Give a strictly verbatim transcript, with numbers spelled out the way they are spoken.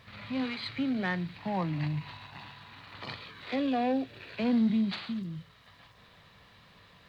Here is Finland calling. Hello, N B C.